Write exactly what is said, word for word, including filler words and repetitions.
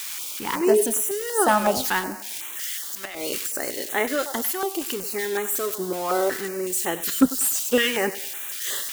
Yeah, Me this is too. so much fun. Very excited. I feel, I feel like I can hear myself more in these headphones today, and